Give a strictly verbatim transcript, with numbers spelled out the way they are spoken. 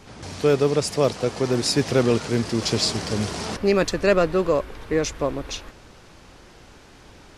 To je dobra stvar, tako da bi svi trebali krenuti učešće u tome. Njima će treba dugo još pomoć.